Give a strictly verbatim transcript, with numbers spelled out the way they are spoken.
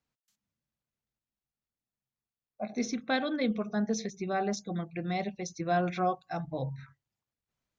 Participaron de importantes festivales como el primer Festival Rock and Pop.